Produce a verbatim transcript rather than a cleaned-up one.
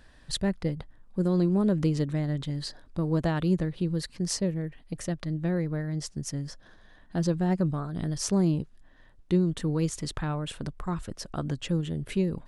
Respected, with only one of these advantages, but without either he was considered, except in very rare instances, as a vagabond and a slave, doomed to waste his powers for the profits of the chosen few.